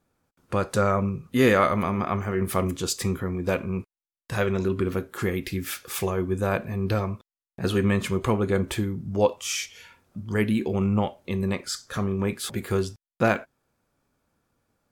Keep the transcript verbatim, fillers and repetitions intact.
But um, yeah, I'm, I'm I'm having fun just tinkering with that and having a little bit of a creative flow with that. And um, as we mentioned, we're probably going to watch Ready or Not in the next coming weeks, because that